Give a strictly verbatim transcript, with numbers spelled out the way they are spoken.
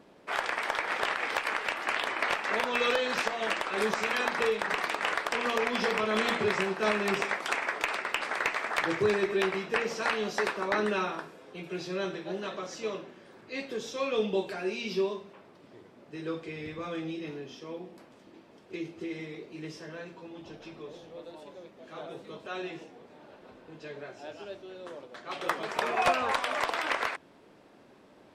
Como Lorenzo, alucinante, un orgullo para mí presentarles, después de treinta y tres años, esta banda impresionante, con una pasión. Esto es solo un bocadillo de lo que va a venir en el show. Este, y les agradezco mucho, chicos. Capos totales. Muchas gracias. Capos totales.